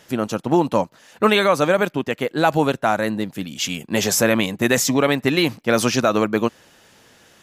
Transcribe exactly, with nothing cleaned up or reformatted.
fino a un certo punto. L'unica cosa vera per tutti è che la povertà rende infelici, necessariamente, ed è sicuramente lì che la società dovrebbe